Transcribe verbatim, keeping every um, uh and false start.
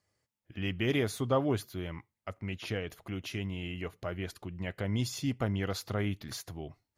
Либерия с удовольствием отмечает включение ее в повестку дня Комиссии по миростроительству.